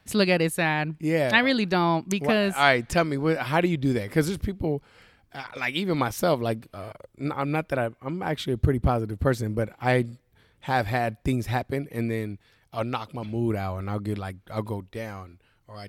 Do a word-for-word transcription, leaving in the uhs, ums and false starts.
to look at his side. Yeah. I really don't because. Well, all right. Tell me, what, how do you do that? Because there's people, uh, like even myself, like uh, I'm not that I, I'm actually a pretty positive person, but I have had things happen and then I'll knock my mood out and I'll get like, I'll go down or I